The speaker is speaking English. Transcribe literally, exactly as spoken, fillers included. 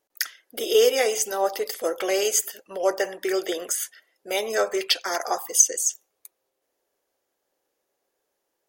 The area is noted for glazed, modern buildings, many of which are offices.